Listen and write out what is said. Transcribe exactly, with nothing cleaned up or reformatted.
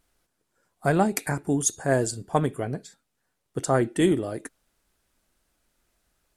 I like apples, pears and pomegranate, but I do like